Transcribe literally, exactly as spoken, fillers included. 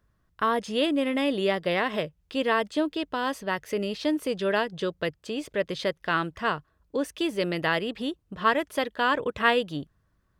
आज ये निर्णय लिया गया है कि राज्यों के पास वैक्सीनेशन से जुड़ा जो पच्चीस प्रतिशत काम था, उसकी जिम्मेदारी भी भारत सरकार उठाएगी।